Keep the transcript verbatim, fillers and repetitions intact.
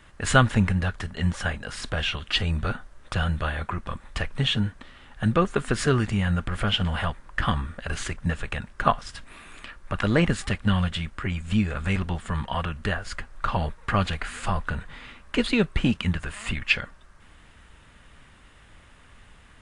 is something conducted inside a special chamber done by a group of technicians, and both the facility and the professional help come at a significant cost. But the latest technology preview available from Autodesk, called Project Falcon, gives you a peek into the future.